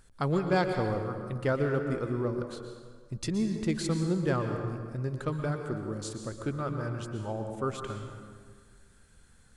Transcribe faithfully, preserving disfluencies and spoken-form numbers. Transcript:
I went back, however, and gathered up the other relics, intending to take some of them down with me, and then come back for the rest if I could not manage them all the first time.